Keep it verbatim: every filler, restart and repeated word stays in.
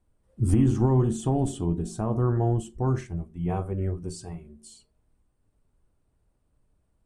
This road is also the southernmost portion of the Avenue of the Saints.